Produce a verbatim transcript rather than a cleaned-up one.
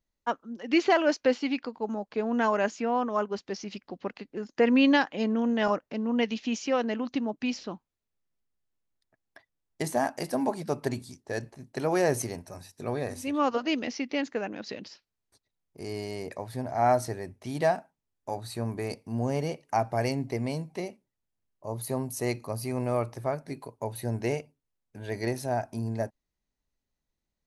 Ah, mm, dice algo específico como que una oración o algo específico, porque eh, termina en un, neo- en un edificio en el último piso. Está, está un poquito tricky, te, te- te lo voy a decir entonces, te lo voy a Ni decir. modo, dime, sí tienes que darme opciones. Eh, opción A se retira, opción B muere aparentemente, opción C consigue un nuevo artefacto y co- opción D regresa a Inglaterra.